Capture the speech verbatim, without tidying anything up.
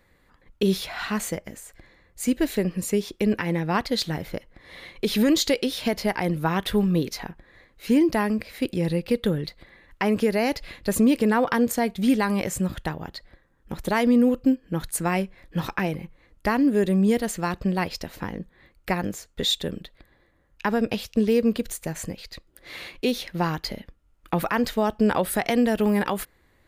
Ich hasse es. Sie befinden sich in einer Warteschleife. Ich wünschte, ich hätte ein Wartometer. Vielen Dank für Ihre Geduld. Ein Gerät, das mir genau anzeigt, wie lange es noch dauert. Noch drei Minuten, noch zwei, noch eine. Dann würde mir das Warten leichter fallen. Ganz bestimmt. Aber im echten Leben gibt's das nicht. Ich warte. Auf Antworten, auf Veränderungen, auf